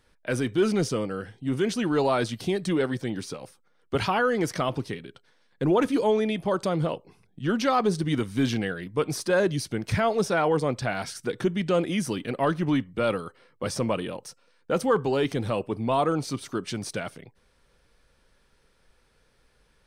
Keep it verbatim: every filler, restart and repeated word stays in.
As a business owner, you eventually realize you can't do everything yourself, but hiring is complicated. And what if you only need part-time help? Your job is to be the visionary, but instead you spend countless hours on tasks that could be done easily and arguably better by somebody else. That's where Belay can help with modern subscription staffing.